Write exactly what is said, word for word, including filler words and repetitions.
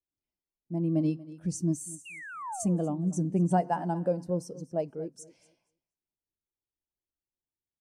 many, many Christmas sing-alongs and things like that, and I'm going to all sorts of play groups.